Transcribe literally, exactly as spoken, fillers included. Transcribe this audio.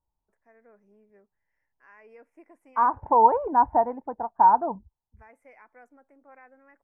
O cara era horrível. Aí eu fico assim... Ah, foi? Na série ele foi trocado? Vai ser... A próxima temporada não é